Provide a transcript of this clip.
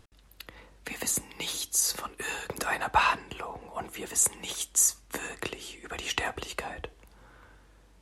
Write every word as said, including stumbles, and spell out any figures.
Wir wissen nichts von irgendeiner Behandlung und wir wissen nichts wirklich über die Sterblichkeit.